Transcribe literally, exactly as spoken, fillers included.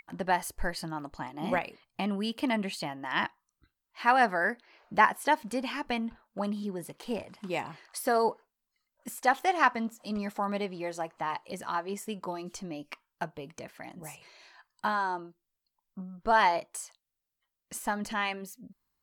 the best person on the planet. Right. And we can understand that. However, that stuff did happen when he was a kid. Yeah. So stuff that happens in your formative years like that is obviously going to make a big difference. Right. Um, but sometimes